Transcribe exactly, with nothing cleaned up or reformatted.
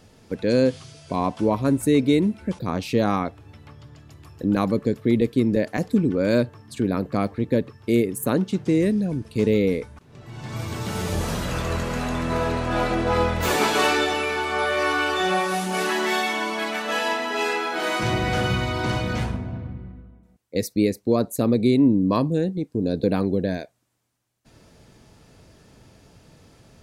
අපට පාප් වහන්සේගෙන් ප්‍රකාශයක්. නවක ක්‍රීඩකින්ද ඇතුළුව ශ්‍රී ලංකා ක්‍රිකට් ඒ සංචිතය නම් කෙරේ. එස් බී එස් පුවත් සමගින් මම නිපුණ දොඩංගොඩ.